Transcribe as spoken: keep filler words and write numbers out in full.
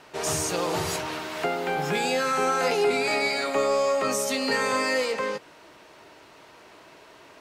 So we are heroes tonight.